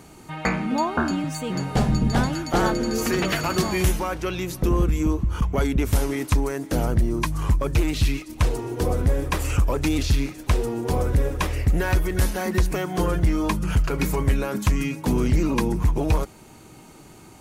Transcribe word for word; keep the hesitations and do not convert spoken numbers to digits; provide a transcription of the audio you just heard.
More music from nine Say, I don't be over your live story, oh. Why you define way to enter me, oh? Or did she? Or did she? Now every night I just spend money, oh. Can be from Milan to Iko, you, oh.